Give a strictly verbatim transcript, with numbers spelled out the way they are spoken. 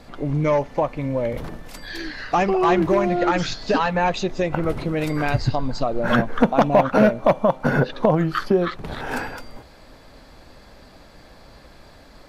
No fucking way. I'm oh I'm going gosh. to I'm st I'm actually thinking about committing mass homicide right now. I'm not okay. Oh shit.